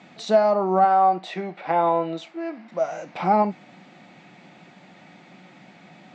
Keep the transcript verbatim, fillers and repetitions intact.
It's out around two pounds, pound